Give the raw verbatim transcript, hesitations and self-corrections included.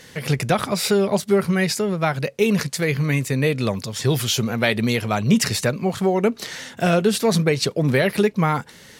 Werkelijke dag als, uh, als burgemeester. We waren de enige twee gemeenten in Nederland als Hilversum en Weijdermeren waar niet gestemd mocht worden. Uh, dus het was een beetje onwerkelijk, maar